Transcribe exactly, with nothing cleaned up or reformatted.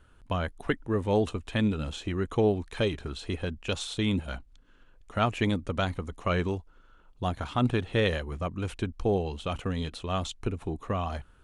By a quick revolt of tenderness he recalled Kate as he had just seen her, crouching at the back of the cradle, like a hunted hare with uplifted paws, uttering its last pitiful cry.